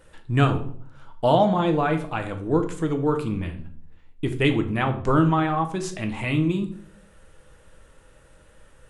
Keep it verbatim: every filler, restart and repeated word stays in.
No, all my life I have worked for the working men. If they would now burn my office and hang me,